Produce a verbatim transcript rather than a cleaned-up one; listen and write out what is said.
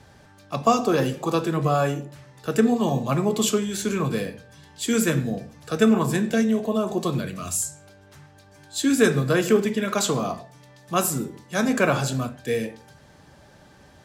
アパートや一戸建ての場合、建物を丸ごと所有するので、修繕も建物全体に行うことになります。修繕の代表的な箇所は、まず屋根から始まって、